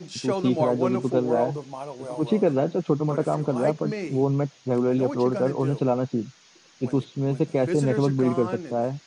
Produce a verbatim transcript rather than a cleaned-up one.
तू show them सीख रहा our है जो भी तू wonderful कर रहा है, world of model तो कुछ ही कर railroads. रहा है, चाहे छोटा But मोटा if काम you're कर रहा है, like पर me, वो उनमें regularly you know what you upload कर, gotta उन्हें do. चलाना सीख कि तू When, उसमें when से you कैसे visit नेटवर्क बिल्ड कर Japan सकता and है